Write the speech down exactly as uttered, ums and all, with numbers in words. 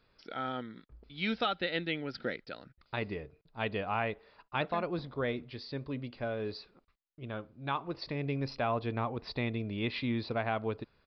Um, you thought the ending was great, Dylan. I did. I did. I I okay. thought it was great just simply because, you know, notwithstanding nostalgia, notwithstanding the issues that I have with it,